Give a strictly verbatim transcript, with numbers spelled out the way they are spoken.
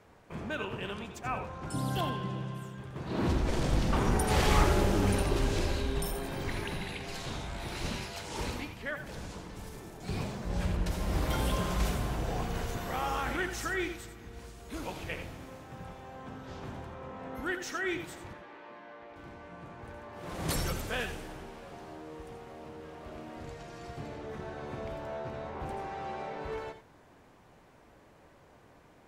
Middle enemy tower. Be careful. Right. Retreat. Okay. Retreat. Defend.